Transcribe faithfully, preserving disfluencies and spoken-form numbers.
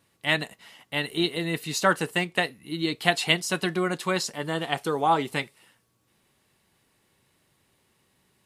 And and and if you start to think that you catch hints that they're doing a twist, and then after a while you think,